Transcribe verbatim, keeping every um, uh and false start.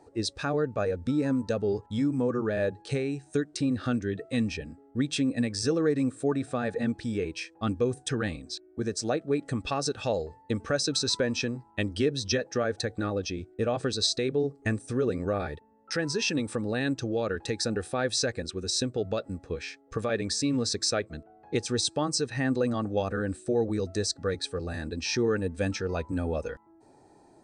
is powered by a B M W Motorrad K thirteen hundred engine, reaching an exhilarating forty-five miles per hour on both terrains. With its lightweight composite hull, impressive suspension, and Gibbs jet drive technology, it offers a stable and thrilling ride. Transitioning from land to water takes under five seconds with a simple button push, providing seamless excitement. Its responsive handling on water and four-wheel disc brakes for land ensure an adventure like no other.